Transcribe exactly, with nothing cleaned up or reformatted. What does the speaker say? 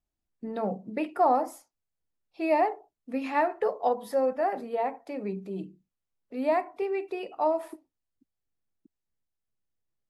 No, because here we have to observe the reactivity. Reactivity of